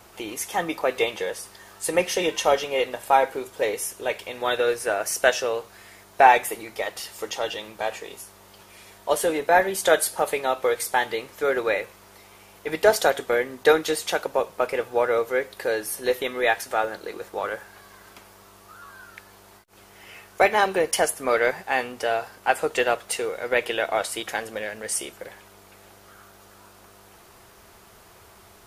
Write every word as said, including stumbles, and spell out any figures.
these can be quite dangerous. So make sure you're charging it in a fireproof place, like in one of those uh, special bags that you get for charging batteries. Also, if your battery starts puffing up or expanding, throw it away. If it does start to burn, don't just chuck a bu bucket of water over it, because lithium reacts violently with water. Right now I'm going to test the motor, and uh, I've hooked it up to a regular R C transmitter and receiver.